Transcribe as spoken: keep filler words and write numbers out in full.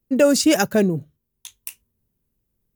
Daushe a Kano.